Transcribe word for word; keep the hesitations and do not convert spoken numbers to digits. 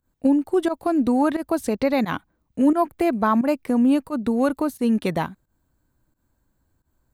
ᱩᱱᱠᱩ ᱡᱚᱠᱷᱚᱱ ᱫᱩᱣᱟᱹᱨ ᱨᱮᱠᱚ ᱥᱮᱴᱮᱨ ᱮᱱᱟ, ᱩᱱ ᱚᱠᱛᱮ ᱵᱟᱸᱵᱽᱲᱮ ᱠᱟᱹᱢᱤᱭᱟᱹ ᱠᱚ ᱫᱩᱣᱟᱹᱨ ᱠᱚ ᱥᱤᱧ ᱠᱮᱫᱟ ᱾